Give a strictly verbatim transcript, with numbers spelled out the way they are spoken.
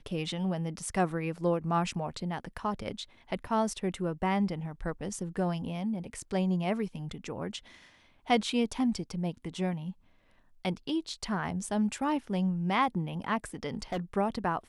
occasion when the discovery of Lord Marshmoreton at the cottage had caused her to abandon her purpose of going in and explaining everything to George, had she attempted to make the journey, and each time some trifling, maddening accident had brought about